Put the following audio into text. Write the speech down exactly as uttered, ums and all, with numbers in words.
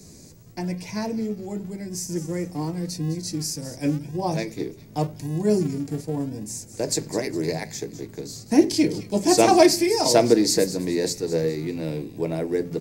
an Academy Award winner. This is a great honor to meet you, sir. And what Thank you. a brilliant performance. That's a great reaction because... Thank you. Well, that's some, how I feel. Somebody said to me yesterday, you know, when I read the